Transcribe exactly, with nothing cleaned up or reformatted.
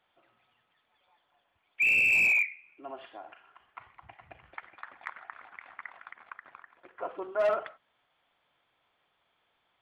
नमस्कार। इतका सुंदर